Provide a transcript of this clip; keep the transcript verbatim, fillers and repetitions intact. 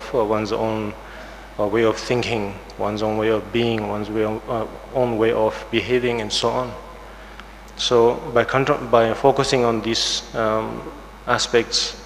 for one's own uh, way of thinking, one's own way of being, one's way of, uh, own way of behaving, and so on. So by, by focusing on these um, aspects,